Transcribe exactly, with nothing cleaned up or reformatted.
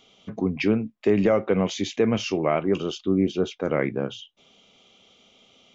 conjunt té lloc en el sistema solar i els estudis d'asteroides.